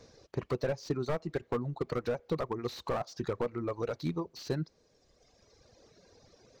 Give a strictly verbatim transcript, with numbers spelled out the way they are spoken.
per poter essere usati per qualunque progetto, da quello scolastico a quello lavorativo, senza